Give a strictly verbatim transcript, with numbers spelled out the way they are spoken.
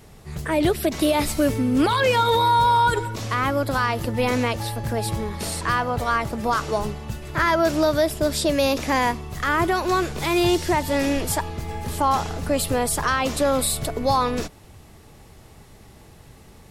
I love the D S with Mario one! I would like a B M X for Christmas. I would like a black one. I would love a slushie maker. I don't want any presents for Christmas. I just want